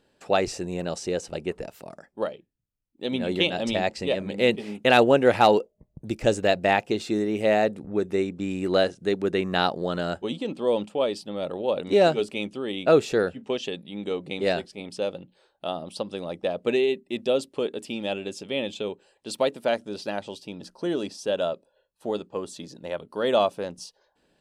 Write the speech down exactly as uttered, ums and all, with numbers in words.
twice in the N L C S if I get that far. Right. I mean, you know, you you're not I mean, taxing yeah, him. I mean, and can... and I wonder how, because of that back issue that he had, would they be less? They would they not want to? Well, you can throw him twice no matter what. I mean, yeah. If he goes game three. Oh, sure. If you push it, you can go game yeah. six, game seven, um, something like that. But it it does put a team at a disadvantage. So, despite the fact that this Nationals team is clearly set up for the postseason, they have a great offense.